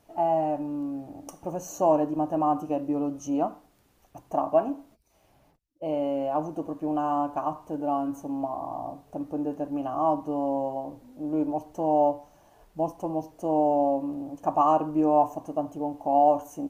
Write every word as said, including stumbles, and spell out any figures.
è mm, professore di matematica e biologia a Trapani e ha avuto proprio una cattedra, insomma, a tempo indeterminato. Lui molto, molto, molto mm, caparbio, ha fatto tanti concorsi,